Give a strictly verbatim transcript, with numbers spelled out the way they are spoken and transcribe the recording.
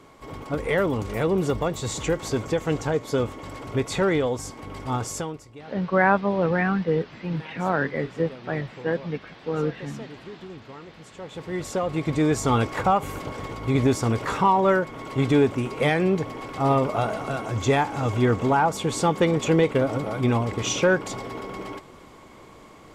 of heirloom. Heirloom is a bunch of strips of different types of materials uh, sewn together. And gravel around it seemed charred as if by a sudden explosion. Like I said, if you're doing garment construction for yourself, you could do this on a cuff, you could do this on a collar, you do it at the end of a, a, a ja of your blouse or something that you make a, a you know like a shirt.